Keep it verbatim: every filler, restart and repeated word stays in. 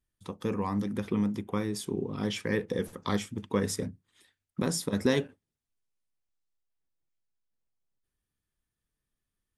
مستقر وعندك دخل مادي كويس وعايش في عي... عايش في بيت كويس يعني. بس فهتلاقي.